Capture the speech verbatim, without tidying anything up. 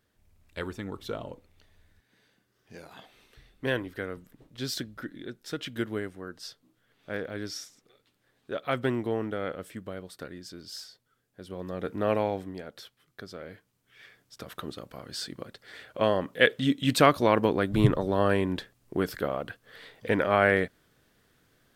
everything works out. Yeah. Man, you've got a, just a, it's such a good way of words. I, I just, I've been going to a few Bible studies as, as well. Not, not all of them yet, because I, stuff comes up obviously, but, um, you, you talk a lot about like being aligned with God. And I,